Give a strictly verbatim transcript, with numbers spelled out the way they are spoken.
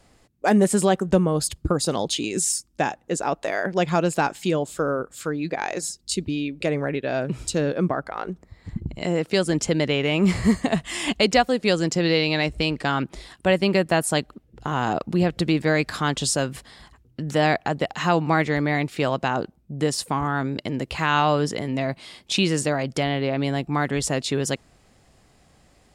And this is like the most personal cheese that is out there. Like, how does that feel for for you guys to be getting ready to to embark on? It feels intimidating. It definitely feels intimidating. And I think, um, but I think that that's like, uh, we have to be very conscious of the, uh, the how Marjorie and Marion feel about this farm and the cows and their cheese is their identity. I mean, like Marjorie said, she was like,